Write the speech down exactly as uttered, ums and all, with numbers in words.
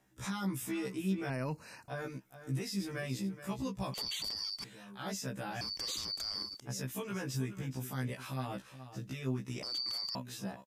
Pam via email. Um, this is amazing. Couple of podcasts. I said that. I said fundamentally people find it hard to deal with the box set.